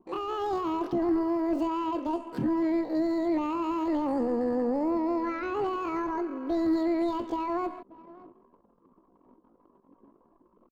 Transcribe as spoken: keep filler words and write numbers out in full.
آياته زادتهم إيمانا وعلى ربهم يتوكلون